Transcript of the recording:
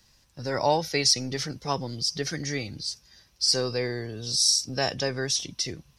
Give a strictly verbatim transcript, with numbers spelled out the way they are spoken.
They're all facing different problems, different dreams, so there's that diversity too.